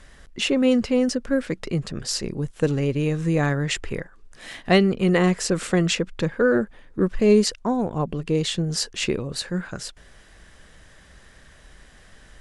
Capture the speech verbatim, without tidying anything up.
She maintains a perfect intimacy with the lady of the Irish peer, and in acts of friendship to her repays all obligations she owes her husband.